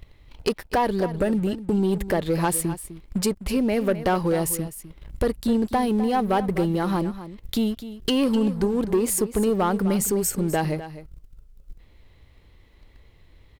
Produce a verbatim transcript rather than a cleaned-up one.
ਇੱਕ ਘਰ ਲੱਭਣ ਦੀ ਉਮੀਦ ਕਰ ਰਿਹਾ ਸੀ ਜਿੱਥੇ ਮੈਂ ਵੱਡਾ ਹੋਇਆ ਸੀ, ਪਰ ਕੀਮਤਾਂ ਇੰਨੀਆਂ ਵੱਧ ਗਈਆਂ ਹਨ ਕਿ ਇਹ ਹੁਣ ਦੂਰ ਦੇ ਸੁਪਨੇ ਵਾਂਗ ਮਹਿਸੂਸ ਹੁੰਦਾ ਹੈ।